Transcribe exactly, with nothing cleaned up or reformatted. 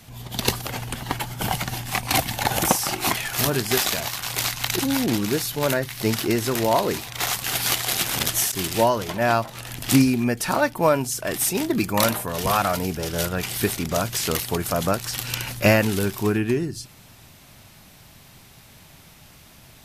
Let's see. What is this guy? Ooh, this one I think is a Wally. Let's see, Wally. Now, the metallic ones uh, seem to be going for a lot on eBay. They're like fifty bucks or forty-five bucks. And look what it is.